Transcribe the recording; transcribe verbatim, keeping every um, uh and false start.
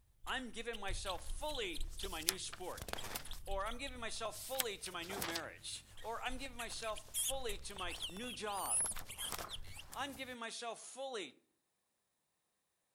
I'm giving myself fully to my new sport, or I'm giving myself fully to my new marriage, or I'm giving myself fully to my new job. I'm giving myself fully